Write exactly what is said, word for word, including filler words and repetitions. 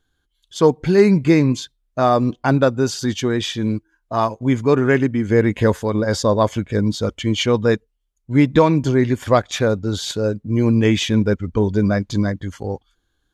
So playing games um, under this situation, uh, we've got to really be very careful as South Africans uh, to ensure that we don't really fracture this uh, new nation that we built in nineteen ninety-four.